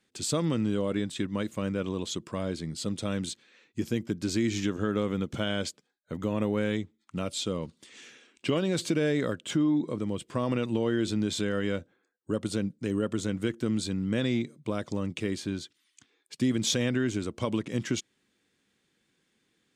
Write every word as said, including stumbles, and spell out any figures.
To some in the audience, you might find that a little surprising. Sometimes you think that diseases you've heard of in the past have gone away. Not so. Joining us today are two of the most prominent lawyers in this area. Represent They represent victims in many black lung cases. Stephen Sanders is a public interest